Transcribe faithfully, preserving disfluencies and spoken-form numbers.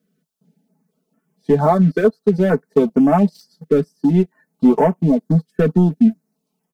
Sie haben selbst gesagt, Herr de Maas, dass Sie die Rotten noch nicht verbieten.